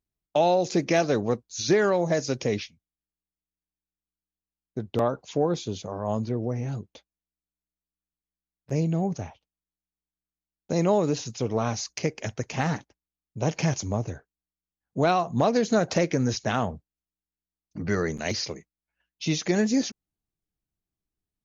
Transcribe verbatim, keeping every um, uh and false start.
altogether with zero hesitation. The dark forces are on their way out. They know that. They know this is their last kick at the cat. That cat's Mother. Well, Mother's not taking this down very nicely. She's going to just